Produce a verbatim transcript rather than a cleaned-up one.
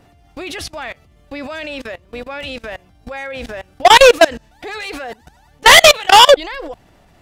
We just won't. We won't even. We won't even. Where even? Why even? Who even? Then even? Oh! You know what?